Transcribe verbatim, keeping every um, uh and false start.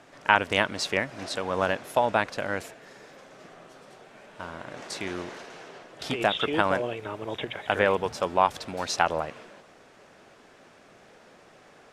out of the atmosphere, and so we'll let it fall back to Earth uh, to keep Stage that propellant available to loft more satellite.